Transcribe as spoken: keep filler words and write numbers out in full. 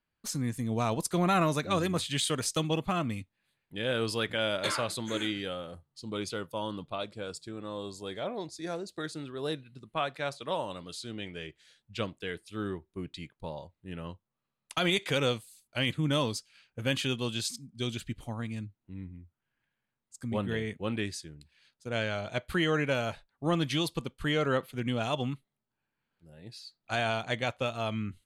listening to anything in a while. What's going on? I was like, oh, they must have just sort of stumbled upon me. Yeah, it was like uh, I saw somebody uh, somebody started following the podcast too, and I was like, I don't see how this person's related to the podcast at all. And I'm assuming they jumped there through Boutique Paul, you know? I mean, it could have. I mean, who knows? Eventually, they'll just they'll just be pouring in. Mm-hmm. It's gonna be one great. Day, one day soon. So I uh, I pre-ordered uh, Run the Jewels, put the pre-order up for their new album. Nice. I uh, I got the um